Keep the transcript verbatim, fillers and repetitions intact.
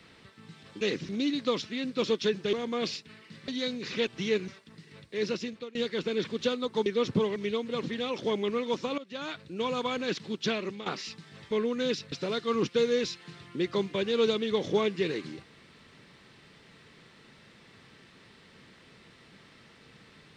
diez mil doscientos ochenta programas y en G diez. Esa sintonía que están escuchando con mis dos programas, mi nombre al final, Juan Manuel Gonzalo, ya no la van a escuchar más. El lunes estará con ustedes mi compañero y amigo Juan Yeregui.